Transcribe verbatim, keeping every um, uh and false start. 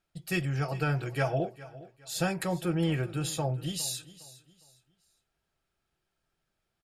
Cité du Jardin de Garot, cinquante mille deux cent dix